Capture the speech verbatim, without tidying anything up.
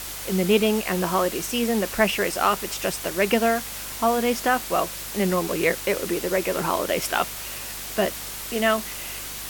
in the knitting and the holiday season, the pressure is off. It's just the regular holiday stuff. Well, in a normal year, it would be the regular holiday stuff. But, you know,